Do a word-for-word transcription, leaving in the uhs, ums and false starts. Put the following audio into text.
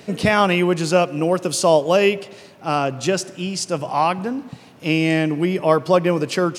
County, which is up north of Salt Lake, uh, just east of Ogden, and we are plugged in with a church